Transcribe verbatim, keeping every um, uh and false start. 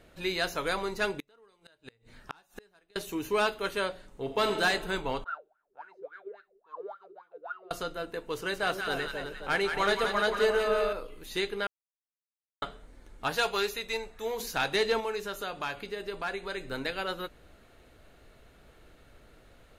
ह्या सगळ्या मनशांक भितर उडोवंक जाय आसले. आज ते सारखे सुळसुळाट कशे ओपन जाय थंय भोंवता आनी सगळे कडेन जाल्लो आसत जाल्यार ते पसरयता आसतले आनी कोणाच्या कोणाचेर शेक ना. अशा परिस्थितीन तूं सादे जे मनीस आसा बाकीचे जे बारीक बारीक धंदेकार आसात